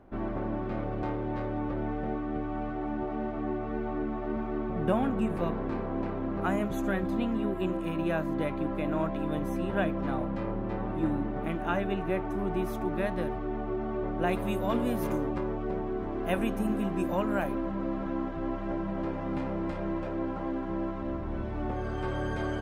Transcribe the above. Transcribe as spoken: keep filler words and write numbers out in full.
Don't give up. I am strengthening you in areas that you cannot even see right now. You and I will get through this together, like we always do. Everything will be alright.